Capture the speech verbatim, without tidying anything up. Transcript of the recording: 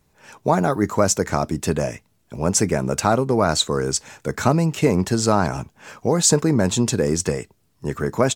Why not request a copy today? And once again, the title to ask for is The Coming King to Zion, or simply mention today's date. Your great question.